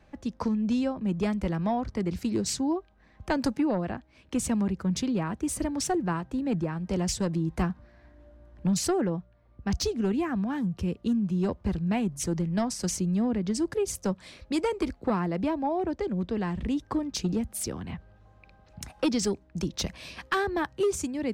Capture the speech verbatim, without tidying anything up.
con Dio mediante la morte del Figlio suo, tanto più ora che siamo riconciliati saremo salvati mediante la sua vita. Non solo, ma ci gloriamo anche in Dio per mezzo del nostro Signore Gesù Cristo, mediante il quale abbiamo ora ottenuto la riconciliazione. E Gesù dice: ama il Signore